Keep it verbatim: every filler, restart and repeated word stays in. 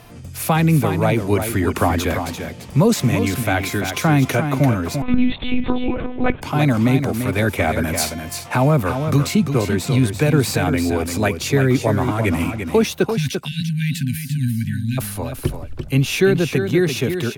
Finding the Finding right the wood right for your project. For your project. Most manufacturers, Most manufacturers try and cut try corners, and use cheaper wood, like pine or maple, maple for their cabinets. cabinets. However, However boutique, boutique builders, builders use better sounding woods like cherry like or mahogany. mahogany. Push the push the all the way to the floor with your left foot. Ensure that the gear shifter